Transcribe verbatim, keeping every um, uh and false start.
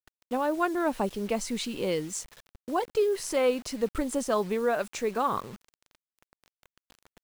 Now I wonder if I can guess who she is. What do you say to the Princess Elvira of Tregong?